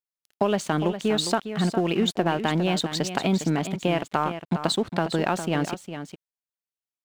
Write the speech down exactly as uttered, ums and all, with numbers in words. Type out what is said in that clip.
Ollessaan lukiossa hän kuuli ystävältään Jeesuksesta ensimmäistä kertaa, mutta suhtautui asiaan